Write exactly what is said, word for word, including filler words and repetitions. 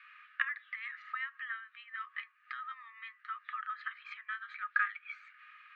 Arte fue aplaudido en todo momento por los aficionados locales.